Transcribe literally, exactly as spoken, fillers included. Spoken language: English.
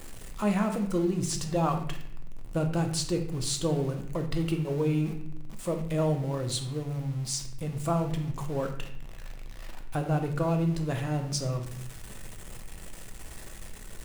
I haven't the least doubt that that stick was stolen or taken away from Aylmore's rooms in Fountain Court, and that it got into the hands of